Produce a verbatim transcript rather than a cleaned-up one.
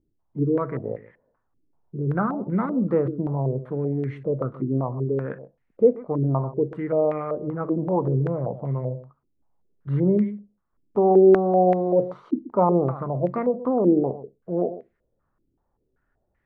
いるわけで、で、なん、なんでその、そういう人たちが、ほんで、結構ね、あの、こちら、田舎の方でも、その、自民党しか、その、他の党を